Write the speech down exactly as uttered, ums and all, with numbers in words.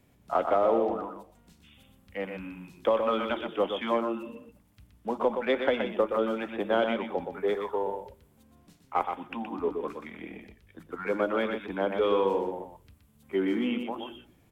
a cada uno en torno de una situación muy compleja y en torno de un escenario complejo a futuro, porque el problema no es el escenario que vivimos,